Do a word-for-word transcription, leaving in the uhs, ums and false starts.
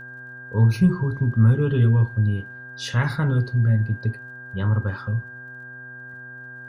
Өвлийн хүүтэнд мориор яваа хүний шайхаа нойтон байна гэдэг ямар байх вэ?